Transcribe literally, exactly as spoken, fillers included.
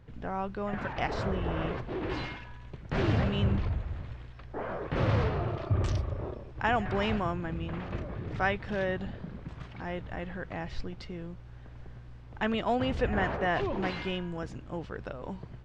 They're all going for Ashley. I mean, I don't blame them. I mean, if I could, I'd, I'd hurt Ashley too. I mean, only if it meant that my game wasn't over, though.